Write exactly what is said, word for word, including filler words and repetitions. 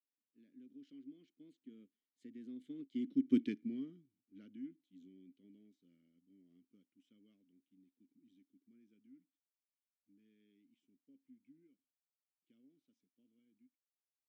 Le gros changement, je pense que c'est des enfants qui écoutent peut-être moins l'adulte. Ils ont une tendance à, bon, un peu à tout savoir, donc ils écoutent, ils écoutent moins les adultes. Mais ils ne sont pas plus durs qu'avant, ça, c'est pas vrai du tout.